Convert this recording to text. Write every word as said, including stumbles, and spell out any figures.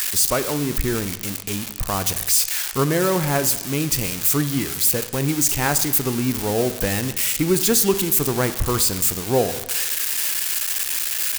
Despite only appearing in eight projects, Romero has maintained for years that when he was casting for the lead role, Ben, he was just looking for the right person for the role.